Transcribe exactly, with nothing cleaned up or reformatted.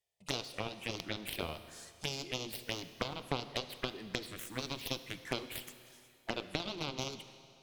Guest on Jay Grimshaw. He is a bona fide expert in business leadership. He coached at a very young age